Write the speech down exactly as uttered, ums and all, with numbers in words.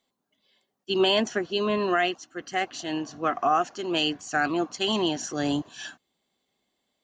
Demands for human rights protections were often made simultaneously